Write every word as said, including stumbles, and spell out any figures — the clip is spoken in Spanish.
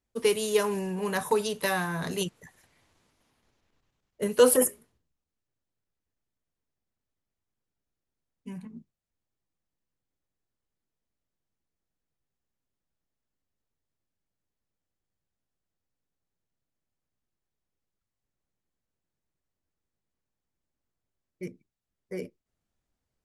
jutería, un- una joyita linda. Entonces, ujú, sí, sí.